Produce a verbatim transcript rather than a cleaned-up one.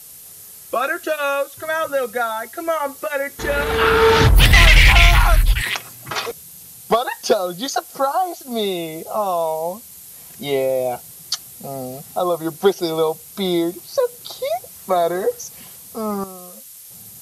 Butter Toast, come out, little guy. Come on, Butter Toast. Butter Toast, you surprised me. Oh, yeah. Mm, I love your bristly little beard. You're so cute, Butters. Mm.